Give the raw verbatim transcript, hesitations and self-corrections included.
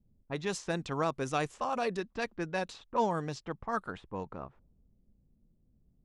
I just sent her up as I thought I detected that storm Mister Parker spoke of.